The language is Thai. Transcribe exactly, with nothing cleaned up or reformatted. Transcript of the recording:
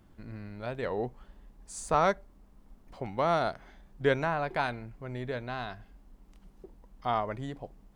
อืมแล้วเดี๋ยวสักผมว่าเดือนหน้าละกันวันนี้เดือนหน้าอ่าวันที่ยี่สิบหก